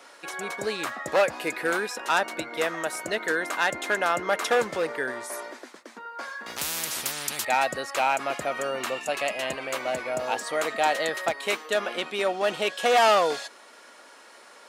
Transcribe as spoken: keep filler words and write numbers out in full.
Makes me bleed. Butt kickers, I begin my Snickers, I turn on my turn blinkers. God, this guy on my cover looks like an anime Lego. I swear to God, if I kicked him, it'd be a one-hit K O.